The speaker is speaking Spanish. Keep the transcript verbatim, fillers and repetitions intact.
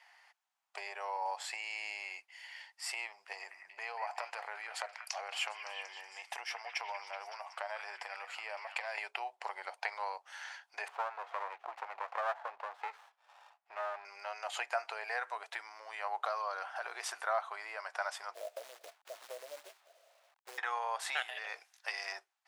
pero sí, sí eh, veo bastantes reviews. A ver, yo me, me instruyo mucho con algunos canales de tecnología, más que nada de YouTube, porque los tengo de fondo, solo los escucho mientras trabajo, entonces no, no, no soy tanto de leer porque estoy muy abocado a lo, a lo que es el trabajo hoy día, me están haciendo trabajar, pero sí, eh, eh,